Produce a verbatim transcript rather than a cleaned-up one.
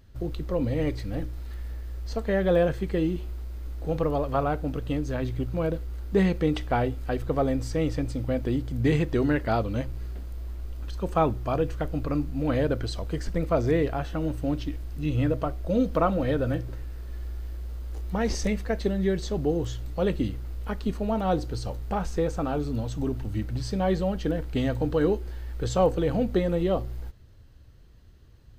o que promete, né? Só que aí a galera fica aí, compra, vai lá, compra quinhentos reais de criptomoeda, de repente cai, aí fica valendo cem, cento e cinquenta aí, que derreteu o mercado, né? Por isso que eu falo, para de ficar comprando moeda, pessoal. O que, que você tem que fazer? Achar uma fonte de renda para comprar moeda, né? Mas sem ficar tirando dinheiro do seu bolso. Olha aqui, aqui foi uma análise, pessoal. Passei essa análise do nosso grupo V I P de sinais ontem, né? Quem acompanhou, pessoal, eu falei rompendo aí, ó.